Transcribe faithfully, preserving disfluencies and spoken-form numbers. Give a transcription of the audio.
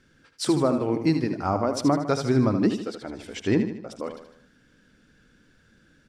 Zuwanderung in den Arbeitsmarkt, das will man nicht, das kann ich verstehen, das leuchtet.